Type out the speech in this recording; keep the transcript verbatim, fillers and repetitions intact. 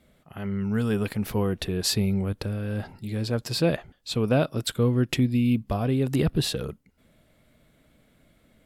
I'm really looking forward to seeing what uh, you guys have to say. So with that, let's go over to the body of the episode.